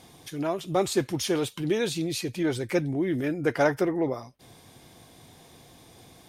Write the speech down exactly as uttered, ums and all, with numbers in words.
van ser potser les primeres iniciatives d'aquest moviment de caràcter global.